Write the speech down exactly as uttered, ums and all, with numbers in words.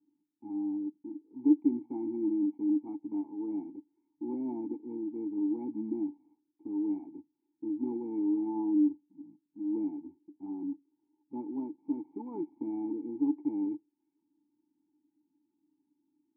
Uh, Wittgenstein mentioned, talked about red. Red is, there's a redness to red. There's no way around red. Um, but what Saussure said is, okay,